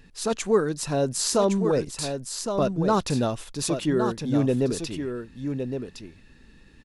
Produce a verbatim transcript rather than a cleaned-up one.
Such words had some weight, had some but weight, not enough to secure not enough unanimity. To secure unanimity.